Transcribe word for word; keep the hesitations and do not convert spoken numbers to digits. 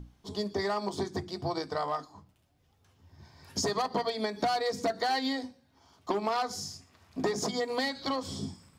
que integramos este equipo de trabajo. Se va a pavimentar esta calle con más de cien metros